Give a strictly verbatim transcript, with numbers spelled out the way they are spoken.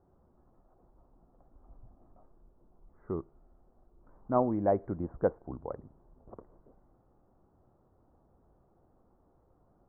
So, now we like to discuss pool boiling.